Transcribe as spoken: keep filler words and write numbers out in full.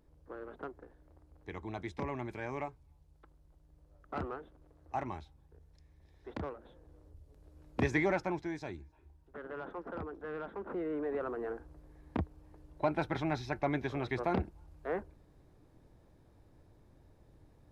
Pues bastantes. ¿Pero que una pistola, una ametralladora? Armas. ¿Armas? Pistolas. ¿Desde qué hora están ustedes ahí? Desde las once, de la desde las once y media de la mañana. ¿Cuántas personas exactamente son las que están? ¿Eh?